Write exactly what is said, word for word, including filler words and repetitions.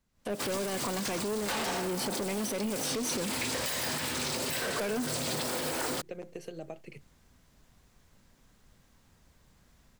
¿A qué hora? Con las gallinas y se ponen a hacer ejercicio. ¿De acuerdo? Exactamente esa es la parte que